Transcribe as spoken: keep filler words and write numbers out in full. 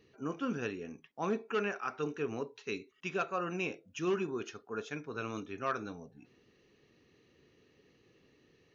নতুন ভ্যারিয়েন্ট অমিক্রনের আতঙ্কের মধ্যে টিকাকরণ নিয়ে জরুরি বৈঠক করেছেন প্রধানমন্ত্রী নরেন্দ্র মোদী।